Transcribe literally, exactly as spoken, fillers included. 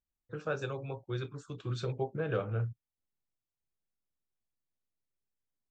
fazendo alguma coisa para o futuro ser um pouco melhor, né?